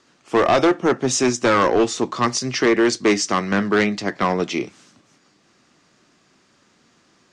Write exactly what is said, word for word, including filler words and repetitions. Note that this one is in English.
For other purposes, there are also concentrators based on membrane technology.